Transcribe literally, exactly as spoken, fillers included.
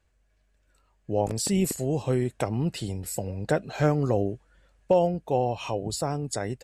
黃師傅去錦田鳳吉鄉路幫個後生仔